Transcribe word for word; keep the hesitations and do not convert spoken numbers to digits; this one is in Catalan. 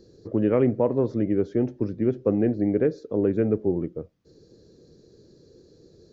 Recollirà l'import de les liquidacions positives pendents d'ingrés en la hisenda pública.